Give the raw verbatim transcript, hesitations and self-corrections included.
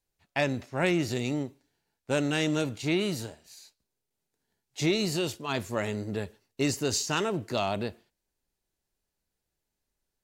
and praising the name of Jesus. Jesus, my friend, is the Son of God